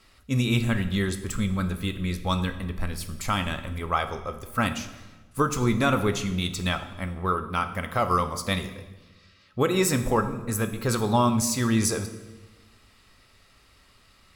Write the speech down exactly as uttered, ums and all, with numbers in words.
in the eight hundred years between when the Vietnamese won their independence from China and the arrival of the French, virtually none of which you need to know, and we're not going to cover almost any of it. What is important is that because of a long series of